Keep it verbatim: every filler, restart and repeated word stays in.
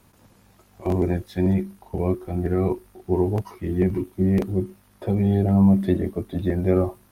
Babonetse ni ukubahakanira urubakwiye, dukwiye ubutabera n'amategeko tugenderaho.